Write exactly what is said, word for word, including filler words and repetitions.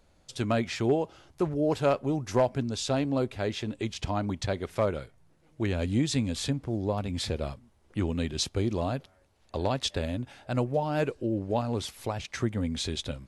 to make sure the water will drop in the same location each time we take a photo. We are using a simple lighting setup. You will need a speed light, a light stand and a wired or wireless flash triggering system.